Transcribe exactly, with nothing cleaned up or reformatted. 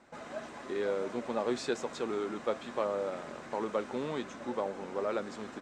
Et euh, donc on a réussi à sortir le, le papy par, par le balcon et du coup bah, on, voilà, la maison était